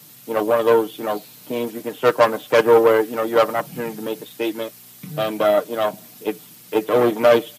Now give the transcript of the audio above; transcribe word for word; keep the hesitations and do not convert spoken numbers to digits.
you know, one of those, you know, games you can circle on the schedule where, you know, you have an opportunity to make a statement. And, uh, you know, it's it's always nice